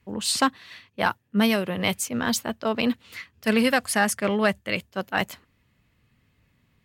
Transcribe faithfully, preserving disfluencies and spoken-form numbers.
koulussa ja mä jouduin etsimään sitä tovin. Tuo oli hyvä, kun sä äsken luettelit tota, että